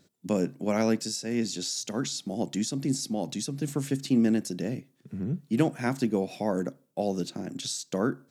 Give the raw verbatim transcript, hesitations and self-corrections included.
But what I like to say is just start small. Do something small. Do something for fifteen minutes a day. Mm-hmm. You don't have to go hard all the time. Just start